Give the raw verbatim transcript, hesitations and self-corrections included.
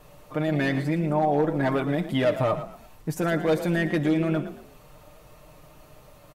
अपने magazine no और never में किया था। इस तरह का क्वेश्चन है कि जो इन्होंने